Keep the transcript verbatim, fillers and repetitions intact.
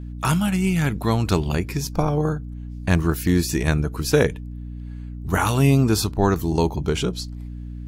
Amari had grown to like his power and refused to end the crusade. Rallying the support of the local bishops,